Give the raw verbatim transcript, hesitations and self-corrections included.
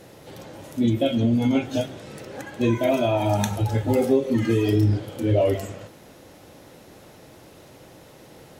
militar, no una marcha dedicada a, al recuerdo del, de la O I C.